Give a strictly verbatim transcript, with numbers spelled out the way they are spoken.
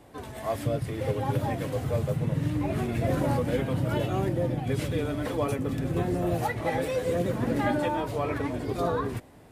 ఆస్వాసి కాబట్టి అనేక పథకాలు తప్పును డైరెక్ట్ వస్తుంది లేకుంటే ఏదంటే వాలంటీర్లు తీసుకొస్తారు వాలంటీర్లు తీసుకొస్తారు